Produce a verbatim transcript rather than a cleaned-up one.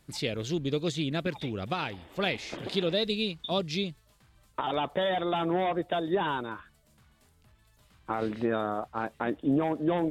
Pensiero, subito così, in apertura, vai, flash, a chi lo dedichi oggi? Alla Perla Nuova Italiana, al, uh, a, a, non, non,